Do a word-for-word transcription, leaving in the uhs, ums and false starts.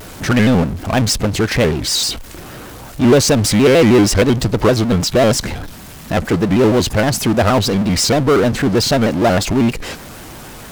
Afternoon, I'm Spencer Chase. U S M C A is headed to the President's desk. After the deal was passed through the House in December and through the Senate last week,